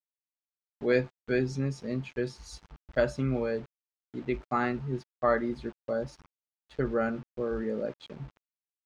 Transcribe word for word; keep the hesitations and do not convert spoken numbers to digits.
With business interests pressing Wood, he declined his party's request to run for re-election.